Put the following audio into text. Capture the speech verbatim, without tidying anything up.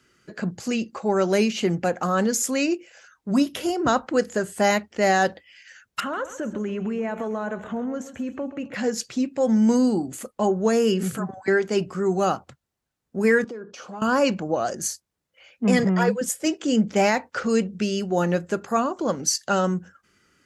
a complete correlation, but honestly, we came up with the fact that possibly we have a lot of homeless people because people move away mm-hmm. from where they grew up, where their tribe was. Mm-hmm. And I was thinking that could be one of the problems. Um,